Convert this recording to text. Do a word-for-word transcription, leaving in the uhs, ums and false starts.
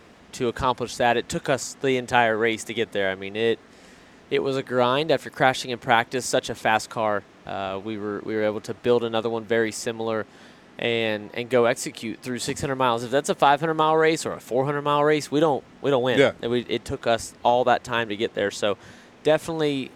to accomplish that. It took us the entire race to get there. I mean, it it was a grind after crashing in practice. Such a fast car. Uh, we were we were able to build another one very similar and and go execute through six hundred miles. If that's a five hundred mile race or a four hundred mile race, we don't we don't win. Yeah. It, we, it took us all that time to get there. So definitely